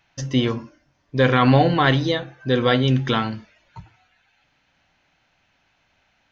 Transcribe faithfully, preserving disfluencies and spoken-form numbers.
Estío, de Ramón María del Valle-Inclán.